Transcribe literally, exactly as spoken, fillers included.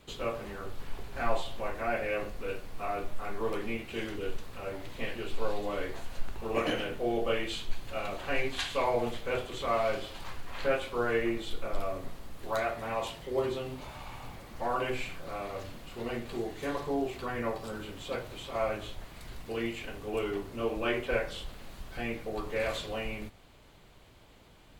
stuff in your house like I have that I, I really need to, that uh, you can't just throw away. We're looking at oil-based uh, paints, solvents, pesticides, pet sprays, uh, rat mouse poison, varnish, uh, swimming pool chemicals, drain openers, insecticides, bleach, and glue. No latex, paint, or gasoline.